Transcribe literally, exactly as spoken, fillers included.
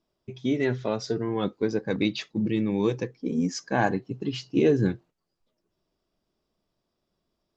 aqui, né? Falar sobre uma coisa, acabei descobrindo outra. Que isso, cara? Que tristeza.